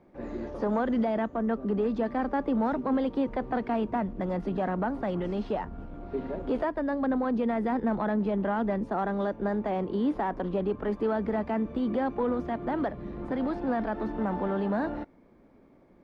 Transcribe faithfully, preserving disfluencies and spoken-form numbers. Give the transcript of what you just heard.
Sumur di daerah Pondok Gede, Jakarta Timur memiliki keterkaitan dengan sejarah bangsa Indonesia. Kisah tentang penemuan jenazah enam orang jenderal dan seorang letnan T N I saat terjadi peristiwa gerakan tiga puluh September seribu sembilan ratus enam puluh lima